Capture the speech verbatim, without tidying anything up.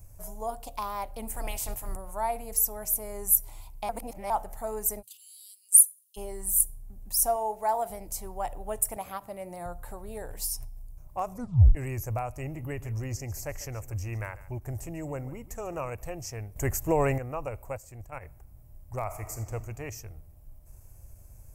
look at information from a variety of sources and looking at the pros and cons is so relevant to what, what's going to happen in their careers. Our series about the integrated reasoning section of the GMAT will continue when we turn our attention to exploring another question type, graphics interpretation.